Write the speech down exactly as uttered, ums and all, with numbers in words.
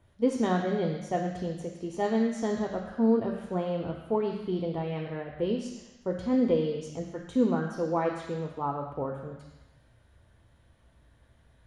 This mountain, in seventeen sixty-seven, sent up a cone of flame of forty feet in diameter at base for ten days, and for two months a wide stream of lava poured from its